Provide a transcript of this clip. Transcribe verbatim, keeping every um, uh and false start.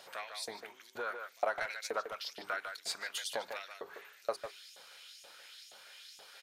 sem dúvida, para garantir a continuidade do crescimento sustentável das